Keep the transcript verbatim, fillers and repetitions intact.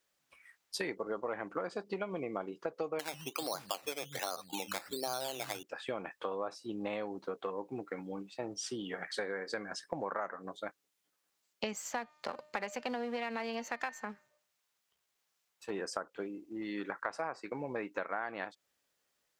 Sí, porque por ejemplo, ese estilo minimalista, todo es así como espacios despejados, como casi nada en las habitaciones, todo así neutro, todo como que muy sencillo. Se, se me hace como raro, no sé. Exacto, parece que no viviera nadie en esa casa. Sí, exacto. Y, y las casas así como mediterráneas,